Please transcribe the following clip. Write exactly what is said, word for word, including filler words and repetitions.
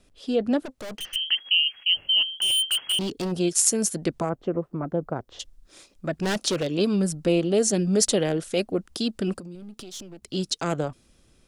He had never thought he engaged since the departure of Mother Gutch. But naturally, Miss Bayliss and Mister Elphick would keep in communication with each other.